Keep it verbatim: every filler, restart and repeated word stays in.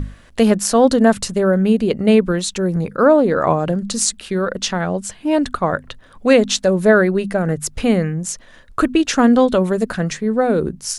They had sold enough to their immediate neighbors during the earlier autumn to secure a child's handcart, which, though very weak on its pins, could be trundled over the country roads.